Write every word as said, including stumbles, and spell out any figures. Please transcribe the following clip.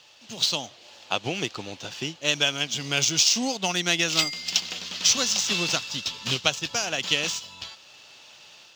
pour cent. Ah bon, mais comment t'as fait? Eh ben, je, ben, je choure dans les magasins. Choisissez vos articles, ne passez pas à la caisse.